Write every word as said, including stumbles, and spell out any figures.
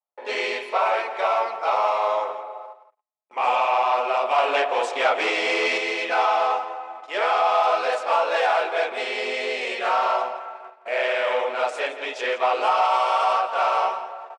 Ti fai cantare, ma la valle poschiavina, chi ha le spalle albermina, è una semplice vallata